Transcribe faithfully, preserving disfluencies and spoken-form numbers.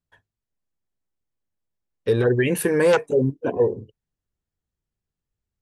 ال أربعين في المية التانيين